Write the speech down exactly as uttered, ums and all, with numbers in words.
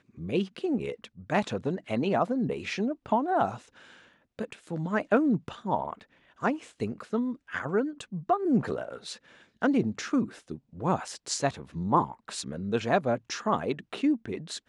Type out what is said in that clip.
making it better than any other nation upon earth. But for my own part, I think them arrant bunglers, and in truth the worst set of marksmen that ever tried Cupid's